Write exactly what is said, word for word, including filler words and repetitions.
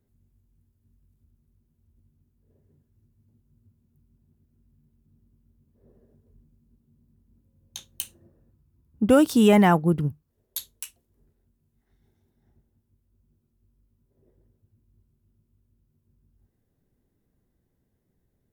Doki yana gudu.